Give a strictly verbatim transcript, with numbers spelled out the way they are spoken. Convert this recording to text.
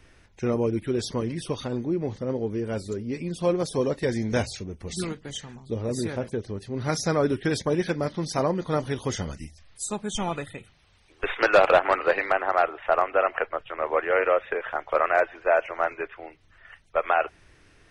جناب آقای دکتر اسماعیلی سخنگوی محترم قوه قضاییه این سوال و سوالاتی از این دست رو بپرسیم. درود به شما. ظاهرا روی خط ارتباطیمون هستن. آقای دکتر اسماعیلی خدمتتون سلام میکنم، خیلی خوش آمدید. صبح شما بخیر. بسم الله الرحمن الرحیم. من هم عرض سلام دارم خدمت جناب عالی راسخ، همکاران عزیز ارجمندتون و مرد